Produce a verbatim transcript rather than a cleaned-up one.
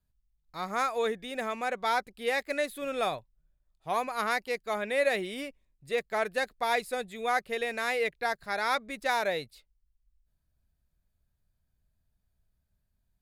अहाँ ओहि दिन हमर बात किएक नहि सुनलहुँ? हम अहाँकेँ कहने रही जे कर्जक पाइसँ जुआ खेलेनाइ एकटा खराब विचार अछि।